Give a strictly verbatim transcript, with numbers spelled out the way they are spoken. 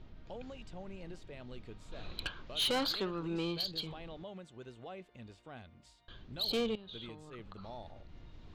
Only Tony and his family could say. But счастливы вместе. Spend his final moments with his wife and his friends. Knowing that he had saved them all.